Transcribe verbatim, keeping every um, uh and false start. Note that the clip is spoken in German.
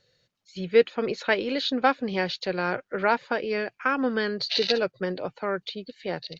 Sie wird vom israelischen Waffenhersteller Rafael Armament Development Authority gefertigt.